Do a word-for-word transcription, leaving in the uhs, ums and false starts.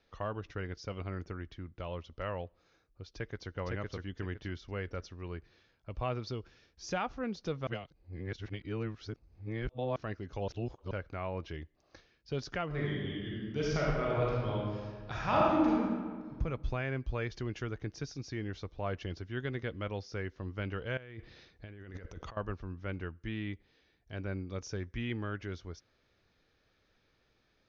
C A R B is trading at seven hundred thirty-two dollars a barrel. Those tickets are going tickets up, so if you can tickets. reduce weight, that's a really a positive. So Safran's developed, frankly, called technology. So it's got this type of metal. How do you put a plan in place to ensure the consistency in your supply chain? So if you're going to get metal, say, from vendor A, and you're going to get the carbon from vendor B, and then let's say B merges with